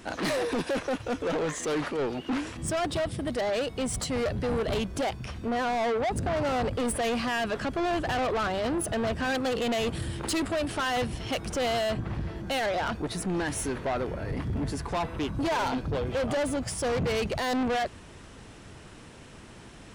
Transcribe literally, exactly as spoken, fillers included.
That was so cool. So our job for the day is to build a deck. Now what's going on is they have a couple of adult lions and they're currently in a two point five hectare area. Which is massive, by the way, which is quite big. Yeah, it does look so big, and we're at